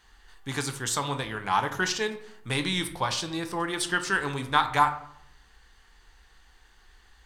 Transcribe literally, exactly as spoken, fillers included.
Because if you're someone that you're not a Christian, maybe you've questioned the authority of Scripture, and we've not got